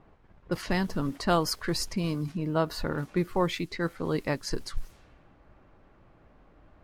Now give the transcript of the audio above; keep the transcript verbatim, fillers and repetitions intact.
The Phantom tells Christine he loves her before she tearfully exits.